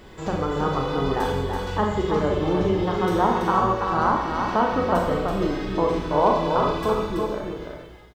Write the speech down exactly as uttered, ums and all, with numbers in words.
sa mga magulang at siguraduhin naka-lock out ka bago pagdating o ito ang computer.